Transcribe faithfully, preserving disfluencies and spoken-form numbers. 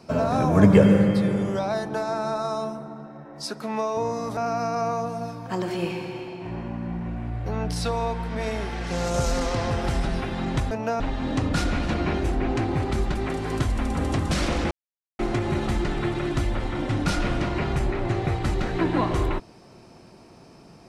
and we're together. I love you. And talk me down. What?